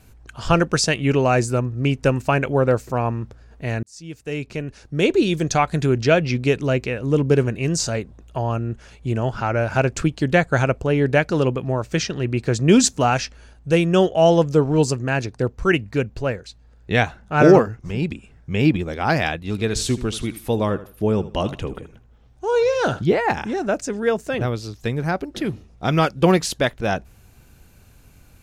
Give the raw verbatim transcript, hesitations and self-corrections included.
one hundred percent utilize them, meet them, find out where they're from, and see if they can, maybe even talking to a judge, you get like a little bit of an insight on, you know, how to how to tweak your deck or how to play your deck a little bit more efficiently, because newsflash, they know all of the rules of Magic. They're pretty good players. Yeah. I don't or know. maybe, maybe like I had, you'll get a super sweet full art foil bug token. Oh yeah. Yeah. Yeah, that's a real thing. That was a thing that happened too. I'm not, don't expect that